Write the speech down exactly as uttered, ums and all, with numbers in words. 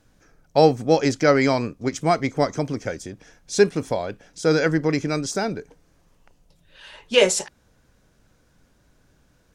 of what is going on, which might be quite complicated, simplified so that everybody can understand it. Yes.